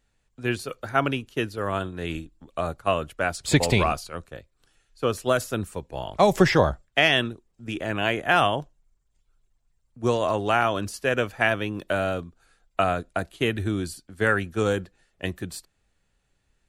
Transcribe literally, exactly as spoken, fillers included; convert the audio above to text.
There's how many kids are on the uh, college basketball sixteen roster? Okay. So it's less than football. Oh, for sure. And the N I L will allow, instead of having a, a, a kid who's very good and could